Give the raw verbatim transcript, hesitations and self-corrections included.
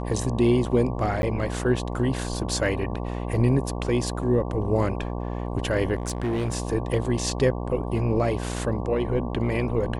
As the days went by, my first grief subsided, and in its place grew up a want, which I have experienced at every step in life, from boyhood to manhood.